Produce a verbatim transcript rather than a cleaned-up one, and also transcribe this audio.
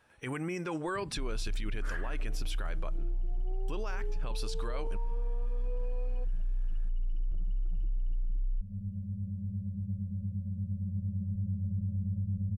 It would mean the world to us if you would hit the like and subscribe button. Little act helps us grow and